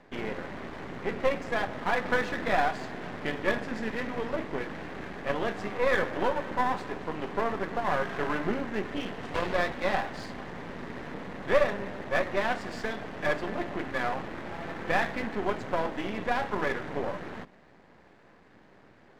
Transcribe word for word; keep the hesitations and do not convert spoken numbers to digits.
It takes that high-pressure gas, condenses it into a liquid, and lets the air blow across it from the front of the car to remove the heat from that gas. Then, that gas is sent as a liquid now back into what's called the evaporator core.